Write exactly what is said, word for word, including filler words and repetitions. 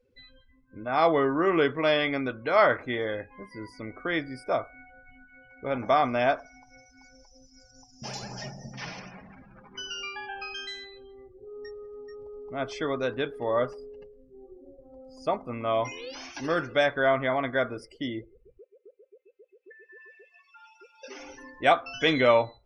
Now we're really playing in the dark here. This is some crazy stuff. Go ahead and bomb that. Not sure what that did for us. Something though. Merge back around here. I want to grab this key. Yep, bingo.